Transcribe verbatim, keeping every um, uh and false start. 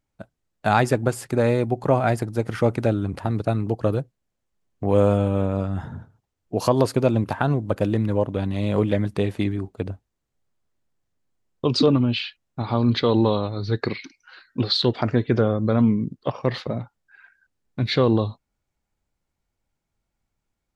عايزك بس كده ايه بكره، عايزك تذاكر شويه كده الامتحان بتاعنا بكره ده، و وخلص كده الامتحان وبكلمني برضه، يعني ايه قول لي عملت ايه فيه وكده. خلصانة ماشي، هحاول إن شاء الله أذاكر للصبح. أنا كده كده بنام متأخر، فإن شاء الله.